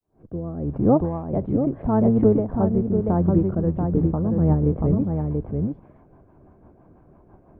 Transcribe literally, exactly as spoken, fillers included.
dua ediyor. Dua ya ediyor. Çünkü Tanrı'yı böyle Hazreti İsa gibi kara cübbeli falan hayal etmemiş. Hayal etmemiş.